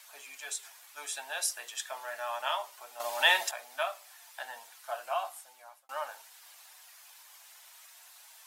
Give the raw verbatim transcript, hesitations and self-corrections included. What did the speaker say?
because you just loosen this, they just come right on out. Put another one in, tighten it up, and then cut it off, and you're off and running.